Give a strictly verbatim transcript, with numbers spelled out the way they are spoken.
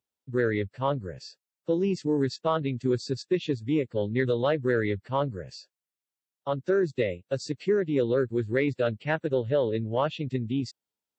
Library of Congress. Police were responding to a suspicious vehicle near the Library of Congress. On Thursday, a security alert was raised on Capitol Hill in Washington, D C